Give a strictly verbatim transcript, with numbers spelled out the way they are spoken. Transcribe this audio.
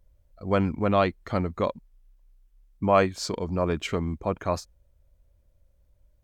when when I kind of got my sort of knowledge from podcasts